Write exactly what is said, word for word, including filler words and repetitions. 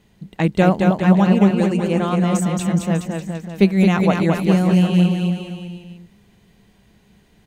I don't, I, don't, I want you to really get on this in terms of figuring out what you're feeling.